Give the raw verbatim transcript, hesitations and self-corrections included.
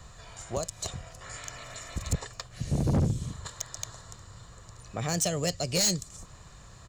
What? My hands are wet again.